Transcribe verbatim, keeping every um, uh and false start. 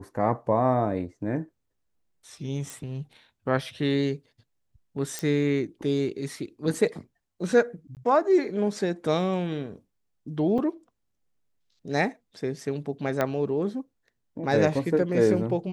buscar a paz, né? Sim, sim. Eu acho que você ter esse. Você, você pode não ser tão duro, né? Você ser um pouco mais amoroso, mas É, acho com que também ser um certeza. pouco